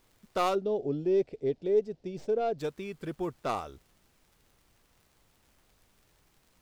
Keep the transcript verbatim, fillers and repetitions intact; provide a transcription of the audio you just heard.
તાલનો ઉલ્લેખ એટલે જ તીસરા જતિ ત્રિપુટ તાલ.